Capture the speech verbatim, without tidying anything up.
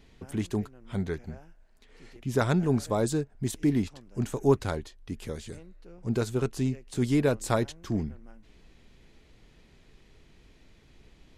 Verpflichtung handelten. Diese Handlungsweise missbilligt und verurteilt die Kirche. Und das wird sie zu jeder Zeit tun.